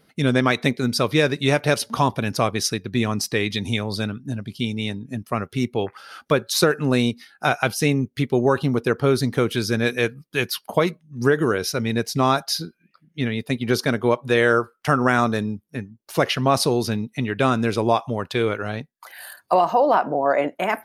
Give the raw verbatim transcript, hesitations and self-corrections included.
you know, they might think to themselves, yeah, that you have to have some confidence, obviously, to be on stage in heels and a, in a bikini and in front of people. But certainly uh, I've seen people working with their posing coaches, and it, it it's quite rigorous. I mean, it's not, you know, you think you're just going to go up there, turn around and, and flex your muscles and, and you're done. There's a lot more to it, right? Oh, a whole lot more. And